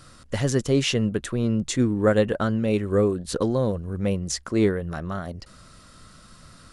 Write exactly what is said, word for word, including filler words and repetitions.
The hesitation between two rutted unmade roads alone remains clear in my mind.